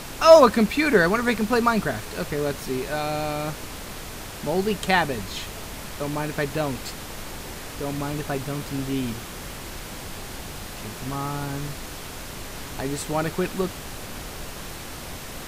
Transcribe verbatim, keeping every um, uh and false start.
Oh, a computer. I wonder if I can play Minecraft. Okay, let's see. Uh, moldy cabbage. Don't mind if I don't. Don't mind if I don't indeed. Okay, come on. I just want to quit look.